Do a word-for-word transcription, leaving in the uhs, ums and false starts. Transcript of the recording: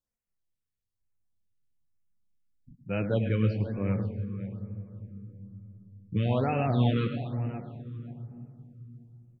ده ده الجواز في القاهرة. ما هو لا لا ما هو